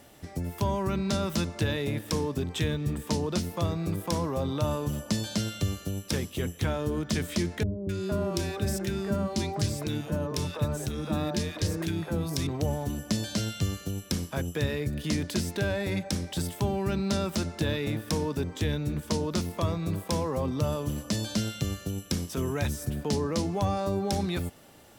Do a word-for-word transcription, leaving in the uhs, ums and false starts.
For another day, for the gin, for the fun, for our love. Take your coat if you go. It is going to snow, inside it is cozy and warm. I beg you to stay, just for another day, for the gin, for the fun, for our love. To rest for a while, warm your